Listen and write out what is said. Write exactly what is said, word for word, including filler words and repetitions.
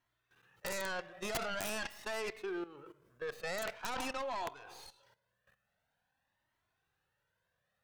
And the other ants say to this ant, how do you know all this?